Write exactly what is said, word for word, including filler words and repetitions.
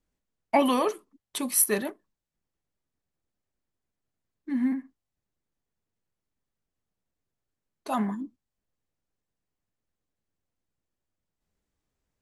Olur. Çok isterim. Hı hı. Tamam.